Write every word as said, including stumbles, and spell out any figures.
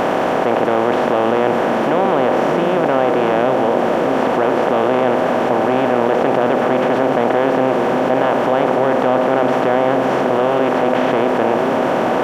think it over slowly, and normally a seed of an idea will sprout slowly, and I'll read and listen to other preachers and thinkers, and then that blank Word document I'm staring at slowly takes shape and